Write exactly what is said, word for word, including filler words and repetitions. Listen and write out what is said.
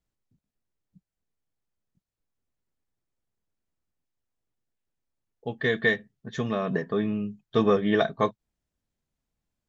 Ok ok, nói chung là để tôi tôi vừa ghi lại qua.